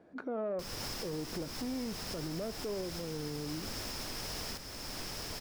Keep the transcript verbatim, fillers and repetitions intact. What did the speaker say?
קלפיסט, אנימטור